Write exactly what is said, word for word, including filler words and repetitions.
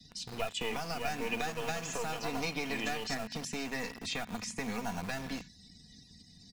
Gerçi valla yani ben, ben, ben sadece ne gelir derken kimseyi de şey yapmak istemiyorum ama ben bir